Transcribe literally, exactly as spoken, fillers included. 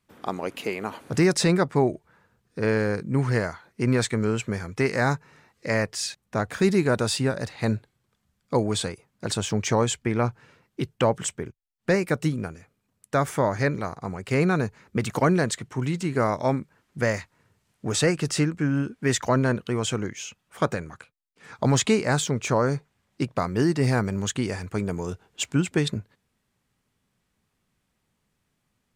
amerikaner. Og det, jeg tænker på øh, nu her, inden jeg skal mødes med ham, det er, at der er kritikere, der siger, at han og U S A, altså Sung Choi, spiller et dobbeltspil. Bag gardinerne, der forhandler amerikanerne med de grønlandske politikere om, hvad U S A kan tilbyde, hvis Grønland river sig løs fra Danmark. Og måske er Sung Choi ikke bare med i det her, men måske er han på en eller anden måde spydspidsen.